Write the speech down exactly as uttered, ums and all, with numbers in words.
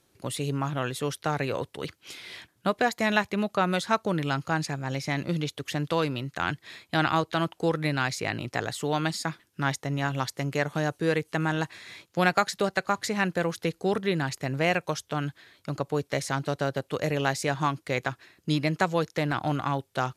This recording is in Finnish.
kun siihen mahdollisuus tarjoutui. Nopeasti hän lähti mukaan myös Hakunilan kansainvälisen yhdistyksen toimintaan ja on auttanut kurdinaisia niin täällä Suomessa naisten ja lasten kerhoja pyörittämällä. Vuonna kaksituhattakaksi hän perusti kurdinaisten verkoston, jonka puitteissa on toteutettu erilaisia hankkeita. Niiden tavoitteena on auttaa